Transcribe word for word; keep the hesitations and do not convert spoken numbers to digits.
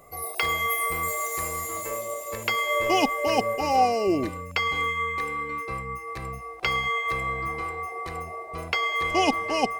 Ho, ho, ho! Ho, ho,